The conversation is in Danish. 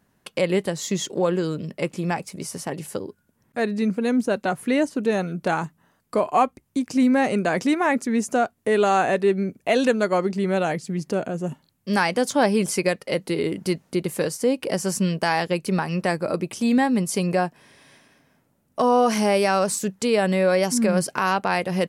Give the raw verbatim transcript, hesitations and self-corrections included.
alle, der synes ordlyden af klimaaktivister er særlig fed. Er det din fornemmelse, at der er flere studerende, der går op i klima, end der er klimaaktivister, eller er det alle dem, der går op i klima, der er aktivister? Altså? Nej, der tror jeg helt sikkert, at det, det, det er det første, ikke? Altså sådan, der er rigtig mange, der går op i klima, men tænker, åh, jeg er også studerende, og jeg skal mm. også arbejde og have